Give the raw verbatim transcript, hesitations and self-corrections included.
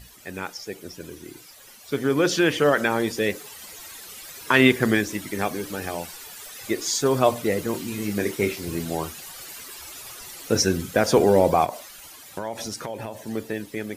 and not sickness and disease. So if you're listening to the show right now and you say, I need to come in and see if you can help me with my health, get so healthy I don't need any medications anymore. Listen, that's what we're all about. Our office is called Health from Within Family